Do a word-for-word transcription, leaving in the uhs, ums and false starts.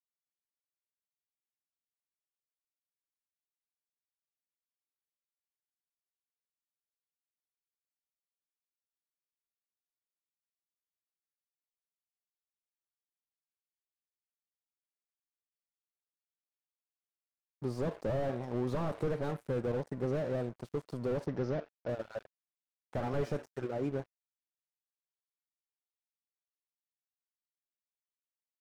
بالظبط اه يعني وظهر كده كمان في ضربات الجزاء، يعني انت شفت في ضربات الجزاء آه كان عمال يشتت اللعيبه.